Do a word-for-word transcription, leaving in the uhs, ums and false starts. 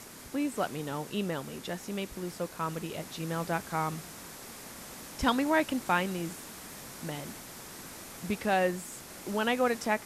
please let me know. Email me, jessie may peluso comedy at gmail dot com. Tell me where I can find these men. Because when I go to text